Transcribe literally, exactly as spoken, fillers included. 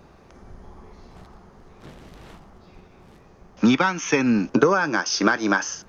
にばん線ドアが閉まります。